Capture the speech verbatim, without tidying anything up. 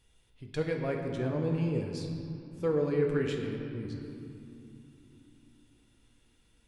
He took it like the gentleman he is, thoroughly appreciated the music.